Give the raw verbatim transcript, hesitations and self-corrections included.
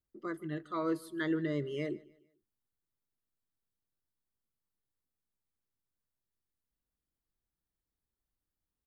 Pues al fin y al cabo es una luna de miel.